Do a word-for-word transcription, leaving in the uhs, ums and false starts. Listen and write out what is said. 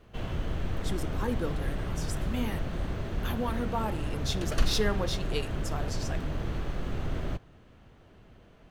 she was a bodybuilder, and I was just like, man, I want her body. And she was like sharing what she ate, and so I was just like,